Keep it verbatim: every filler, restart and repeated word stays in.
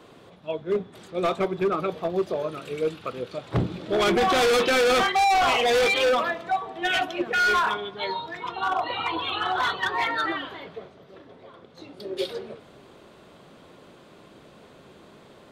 好，佢我拿他们前两趟帮我走了呢，一个人把它饭。我晚上加油加油！加油加油！加油加油加油！